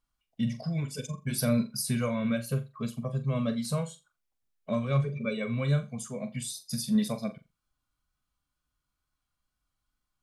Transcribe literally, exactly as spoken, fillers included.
Et du coup, sachant que c'est un- c'est genre un master qui correspond parfaitement à ma licence, en vrai, en fait, bah, il y a moyen qu'on soit. En plus, tu sais, c'est une licence un peu.